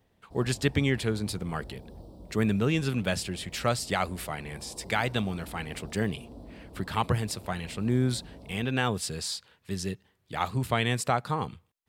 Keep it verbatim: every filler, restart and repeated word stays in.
or just dipping your toes into the market. Join the millions of investors who trust Yahoo Finance to guide them on their financial journey. For comprehensive financial news and analysis, visit yahoo finance dot com.